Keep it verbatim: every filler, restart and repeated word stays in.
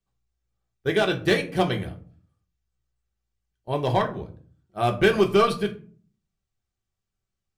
They got a date coming up on the hardwood. Uh, been with those. Di-